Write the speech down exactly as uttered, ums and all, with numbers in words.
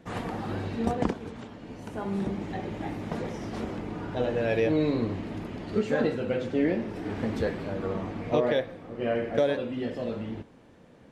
You want to keep some at the front first. I like that idea. Mm. Which one is the vegetarian? You can check. I don't know. Okay. Right. Okay, I, I Got saw it. the V. I saw the V.